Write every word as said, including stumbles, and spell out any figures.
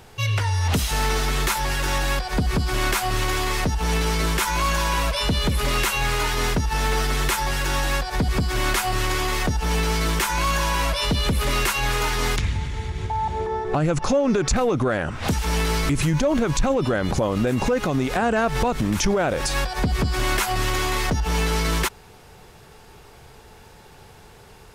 I have cloned a Telegram. If you don't have Telegram clone, then click on the Add App button to add it.